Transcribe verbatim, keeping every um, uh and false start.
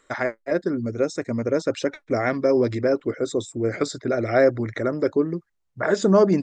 حياة المدرسة كمدرسة بشكل عام بقى، وواجبات وحصص وحصة الألعاب والكلام ده كله، بحس إن هو